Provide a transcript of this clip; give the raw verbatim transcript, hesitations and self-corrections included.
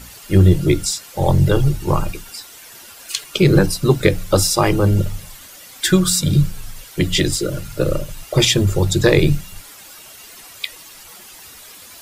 unit width on the right. Okay, let's look at assignment two C, which is uh, the question for today.